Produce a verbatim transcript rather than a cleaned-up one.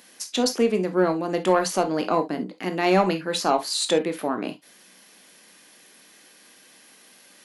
just leaving the room when the door suddenly opened, and Naomi herself stood before me.